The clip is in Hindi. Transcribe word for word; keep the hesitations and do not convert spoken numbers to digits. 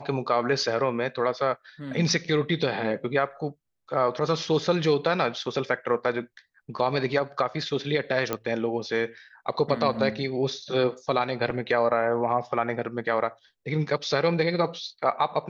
के मुकाबले शहरों में थोड़ा सा हम्म। इनसिक्योरिटी तो है, क्योंकि आपको आ, थोड़ा सा सोशल जो होता है ना, सोशल फैक्टर होता है जो गांव में, देखिए आप काफी सोशली अटैच होते हैं लोगों से। आपको पता होता है हम्म। कि उस फलाने घर में क्या हो रहा है, वहाँ फलाने घर में क्या हो रहा है। लेकिन आप शहरों में देखेंगे तो आप आप